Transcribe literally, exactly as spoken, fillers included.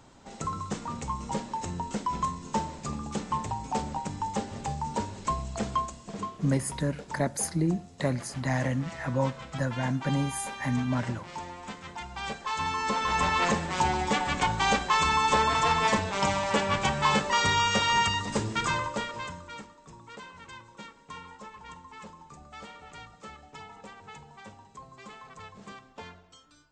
Mister Crepsley tells Darren about the Vampaneze and Marlowe.